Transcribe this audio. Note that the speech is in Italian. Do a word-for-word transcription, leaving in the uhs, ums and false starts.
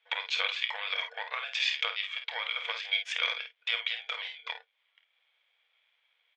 Bruciarsi con l'acqua ha necessità di effettuare la fase iniziale di ambientamento.